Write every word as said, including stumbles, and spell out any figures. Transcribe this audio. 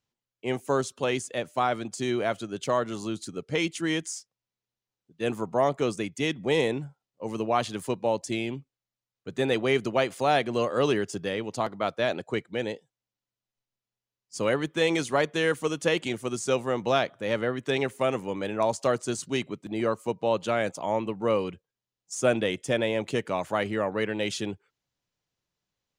in first place at five and two after the Chargers lose to the Patriots. The Denver Broncos, they did win over the Washington football team, but then they waved the white flag a little earlier today. We'll talk about that in a quick minute. So everything is right there for the taking for the Silver and Black. They have everything in front of them, and it all starts this week with the New York Football Giants on the road. Sunday, ten a.m. kickoff right here on Raider Nation